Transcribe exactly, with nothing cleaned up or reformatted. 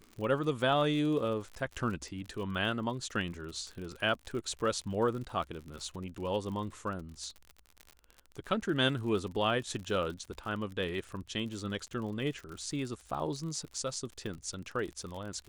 Whatever the value of taciturnity to a man among strangers, it is apt to express more than talkativeness when he dwells among friends. The countryman who is obliged to judge the time of day from changes in external nature sees a thousand successive tints and traits in the landscape.